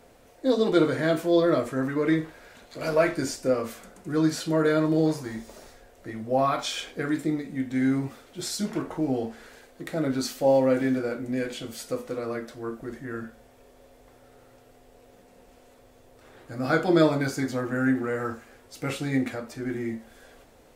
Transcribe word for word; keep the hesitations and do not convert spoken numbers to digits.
You know, a little bit of a handful. They're not for everybody, but I like this stuff. Really smart animals. They, they watch everything that you do. Just super cool. They kind of just fall right into that niche of stuff that I like to work with here. And the hypomelanistics are very rare, especially in captivity.